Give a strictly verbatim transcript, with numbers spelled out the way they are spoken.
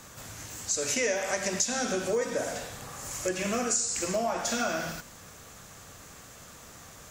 So here I can turn to avoid that. But you notice the more I turn,